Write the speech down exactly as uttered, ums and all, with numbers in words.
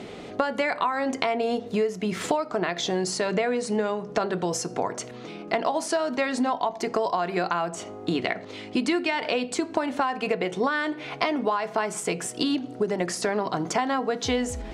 But there aren't any U S B four connections, so there is no Thunderbolt support. And also there's no optical audio out either. You do get a two point five gigabit LAN and Wi-Fi six E with an external antenna, which is